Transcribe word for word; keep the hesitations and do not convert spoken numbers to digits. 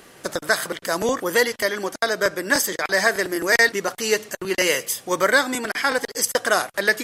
تتضخ بالكامور، وذلك للمطالبة بالنسج على هذا المنوال ببقية الولايات. وبالرغم من حالة الاستقرار التي